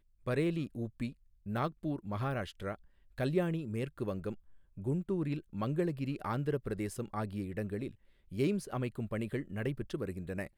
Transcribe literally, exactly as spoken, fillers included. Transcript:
Bareilly UP, Nagpur Maharashtra, Kalyani மேற்கு வங்கம், குண்டூரில் மங்களகிரி ஆந்திரப் பிரதேசம் ஆகிய இடங்களில் எய்ம்ஸ் அமைக்கும் பணிகள் நடைபெற்று வருகின்றன.